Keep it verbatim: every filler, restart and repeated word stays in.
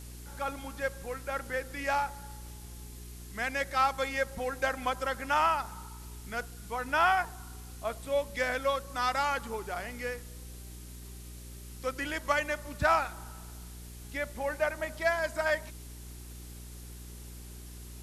कल मुझे फोल्डर भेज दिया, मैंने कहा भाई ये फोल्डर मत रखना, न वरना अशोक गहलोत नाराज हो जाएंगे। तो दिलीप भाई ने पूछा कि फोल्डर में क्या ऐसा है